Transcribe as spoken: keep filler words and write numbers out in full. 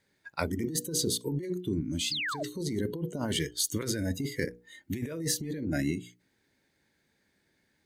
A kdybyste se z objektu naší předchozí reportáže z Tvrze na Tiché vydali směrem na jih,